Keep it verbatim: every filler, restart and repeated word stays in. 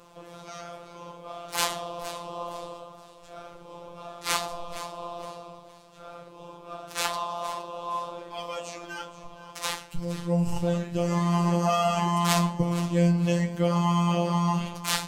تو رو خدا با یه نگاه